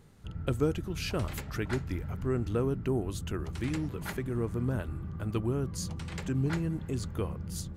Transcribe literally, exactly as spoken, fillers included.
A vertical shaft triggered the upper and lower doors to reveal the figure of a man and the words, "Dominion is God's."